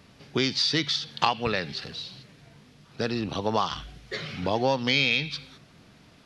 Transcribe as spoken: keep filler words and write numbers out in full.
with six opulences. That is Bhagava. Bhagava means